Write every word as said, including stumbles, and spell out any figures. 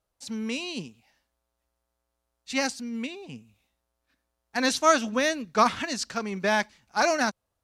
me. She asks me. And as far as when God is coming back, I don't have